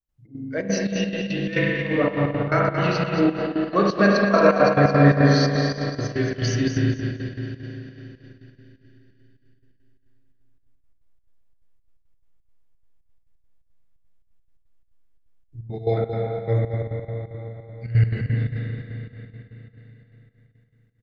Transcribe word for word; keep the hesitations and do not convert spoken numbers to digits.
Antes de de ver o quadrado, me diz um pouco, quantos metros quadrados mais ou menos vocês precisam? Boa. Uhum.